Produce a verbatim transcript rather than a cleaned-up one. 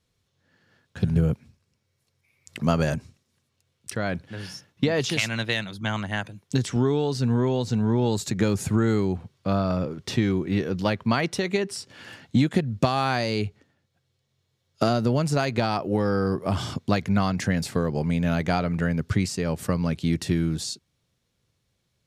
Couldn't do it. My bad. Tried. There's yeah, it's just canon event. It was bound to happen. It's rules and rules and rules to go through. Uh, to like my tickets, you could buy. Uh, the ones that I got were uh, like non-transferable, meaning I got them during the pre-sale from like U two's